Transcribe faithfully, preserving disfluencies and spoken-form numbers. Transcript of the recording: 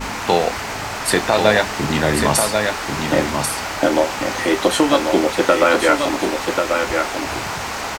と世田谷区になります。世田谷区になります。あの、えっと、小学校も世田谷であるかも、世田谷であるかも。